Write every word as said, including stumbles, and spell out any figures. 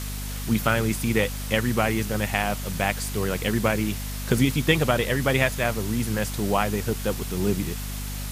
we finally see that everybody is going to have a backstory. Like everybody, because if you think about it, everybody has to have a reason as to why they hooked up with Olivia.